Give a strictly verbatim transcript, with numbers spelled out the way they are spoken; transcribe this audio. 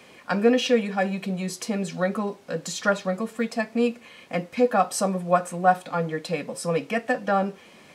I'm going to show you how you can use Tim's wrinkle, uh, Distress Wrinkle Free technique and pick up some of what's left on your table. So let me get that done,